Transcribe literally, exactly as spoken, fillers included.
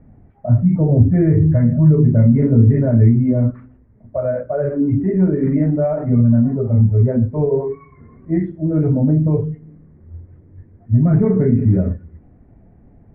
Así como ustedes, calculo que también los llena de alegría. Para, para el Ministerio de Vivienda y Ordenamiento Territorial todo es uno de los momentos de mayor felicidad.